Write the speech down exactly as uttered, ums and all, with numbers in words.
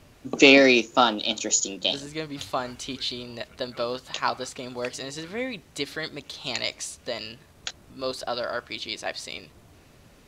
very fun, interesting game. This is going to be fun teaching them both how this game works, and this is very different mechanics than most other R P Gs I've seen.